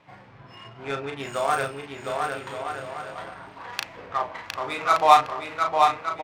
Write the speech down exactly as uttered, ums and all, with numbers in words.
nhường mới nhìn rõ được, mới nhìn rõ được, rõ được. Cọc, cọc pin carbon, cọc pin carbon, carbon.